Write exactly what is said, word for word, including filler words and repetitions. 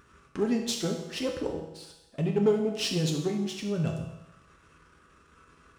Brilliant stroke, she applauds, and in a moment she has arranged you another.